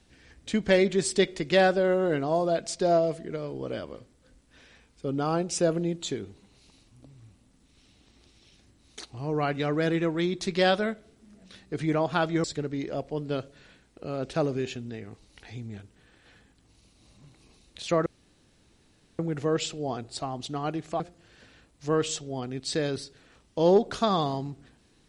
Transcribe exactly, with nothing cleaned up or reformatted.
Two pages stick together and all that stuff, you know, whatever. So nine seventy-two. All right, y'all ready to read together? If you don't have yours, it's going to be up on the uh, television there. Amen. Start with verse one. Psalms ninety-five, verse one. It says, "O come,